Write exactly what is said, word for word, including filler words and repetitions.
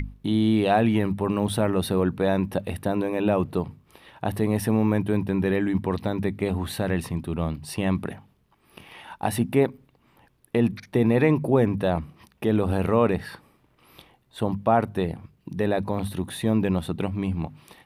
y alguien por no usarlo se golpea estando en el auto, hasta en ese momento entenderé lo importante que es usar el cinturón, siempre. Así que el tener en cuenta que los errores son parte de la construcción de nosotros mismos,